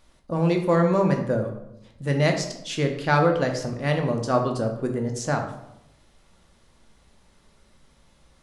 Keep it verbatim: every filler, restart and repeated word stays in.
Only for a moment, though. The next, she had cowered like some animal doubled up within itself.